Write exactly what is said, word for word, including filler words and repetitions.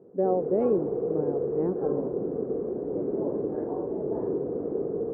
Belvane smiled happily.